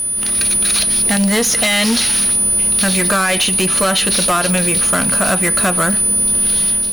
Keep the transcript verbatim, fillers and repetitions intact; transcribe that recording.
And this end of your guide should be flush with the bottom of your front co- of your cover.